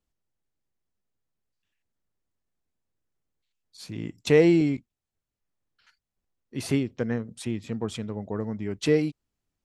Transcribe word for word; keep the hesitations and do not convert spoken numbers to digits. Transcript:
Sí, che, y, y sí, tenem- sí, cien por ciento concuerdo contigo. Che,